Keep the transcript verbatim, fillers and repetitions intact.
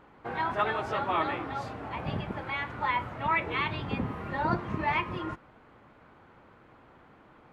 No, Tell no, me what no, subpar no, means. No. I think it's a math class. Snort, adding, and subtracting.